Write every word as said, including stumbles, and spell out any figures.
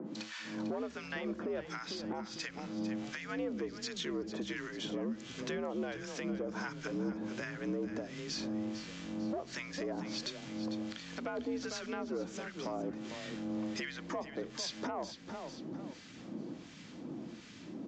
One of them named Cleopas asked him, "Are you any visitor to, to Jerusalem? Do not know the things that have happened there in these days." "What things?" he asked. "About Jesus of Nazareth," they replied. "He was a prophet, powerful."